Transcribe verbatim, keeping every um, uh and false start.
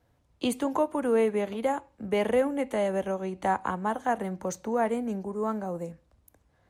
Hiztun kopuruei begira, berrehun eta berrogeita hamargarren postuaren inguruan gaude.